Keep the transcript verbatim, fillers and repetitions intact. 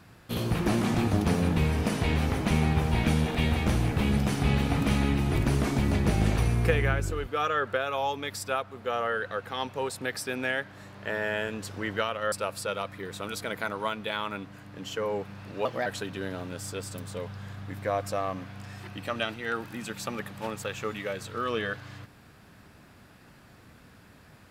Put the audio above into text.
Okay guys, so we've got our bed all mixed up, we've got our, our compost mixed in there, and we've got our stuff set up here. So I'm just going to kind of run down and, and show what we're actually doing on this system. So we've got, um, you come down here, these are some of the components I showed you guys earlier.